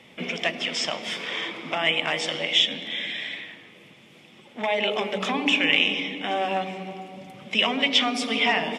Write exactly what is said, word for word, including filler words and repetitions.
Protect yourself by isolation. While on the contrary, uh, the only chance we have